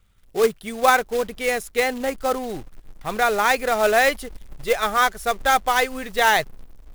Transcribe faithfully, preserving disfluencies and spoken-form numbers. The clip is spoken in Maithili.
ओहि क्यूआर कोडकेँ स्कैन नहि करू। हमरा लागि रहल अछि जे अहाँक सबटा पाइ उड़ि जायत।